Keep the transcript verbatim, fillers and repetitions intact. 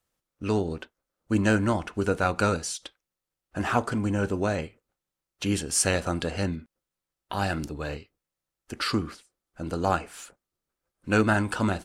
Lord, we know not whither thou goest, and how can we know the way? Jesus saith unto him, I am the way, the truth, and the life. No man cometh